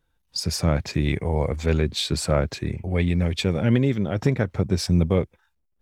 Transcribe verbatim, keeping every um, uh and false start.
society or a village society where you know each other. I mean, even I think I put this in the book.